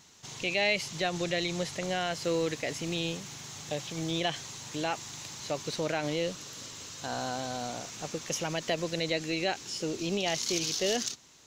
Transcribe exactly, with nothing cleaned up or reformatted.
Okay guys, jam pun dah lima setengah. So dekat sini sunyi lah, gelap. So aku seorang je. uh, Apa keselamatan pun kena jaga juga. So ini hasil kita.